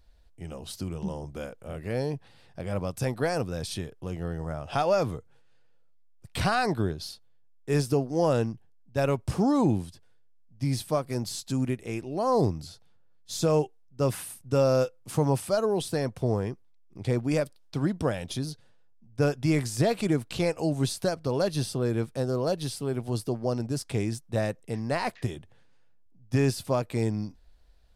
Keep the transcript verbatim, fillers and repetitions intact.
you know, student loan bet, okay? I got about ten grand of that shit lingering around. However, Congress is the one that approved these fucking student aid loans. So the the from a federal standpoint, okay, we have three branches. The the executive can't overstep the legislative, and the legislative was the one in this case that enacted this fucking